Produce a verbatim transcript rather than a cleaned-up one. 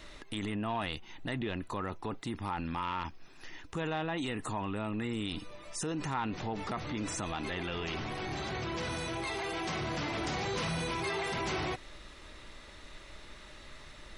อิลลินอยส์ในเดือนกรกฎที่ผ่านมาเพื่อรายละเอียดของเรื่องนี้เชิญทานพบกับพิงสวรรค์ได้เลย